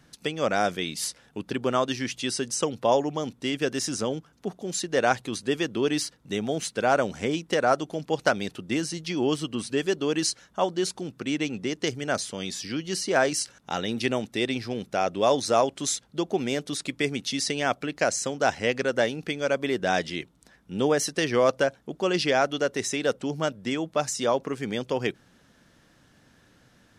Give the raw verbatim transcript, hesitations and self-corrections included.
penhoráveis. O Tribunal de Justiça de São Paulo manteve a decisão por considerar que os devedores demonstraram reiterado comportamento desidioso dos devedores ao descumprirem determinações judiciais, além de não terem juntado aos autos documentos que permitissem a aplicação da regra da impenhorabilidade. No S T J, o colegiado da terceira turma deu parcial provimento ao recurso.